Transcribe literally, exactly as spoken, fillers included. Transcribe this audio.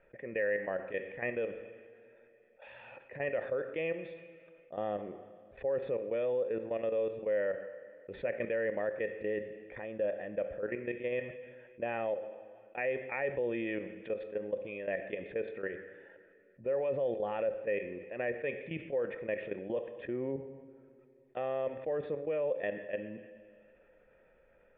secondary market kind of kind of hurt games. Um, Force of Will is one of those where the secondary market did kind of end up hurting the game. Now, I I believe, just in looking at that game's history, there was a lot of things, and I think Keyforge can actually look to um, Force of Will and, and